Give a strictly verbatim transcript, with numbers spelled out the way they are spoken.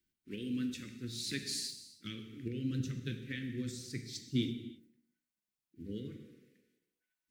Romans chapter six, uh, Romans chapter ten, verse sixteen. Lord,